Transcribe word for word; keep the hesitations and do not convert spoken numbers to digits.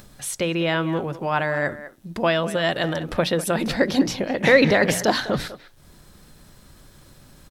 a stadium with water, boils it, and then pushes Zoidberg into it. Very dark stuff.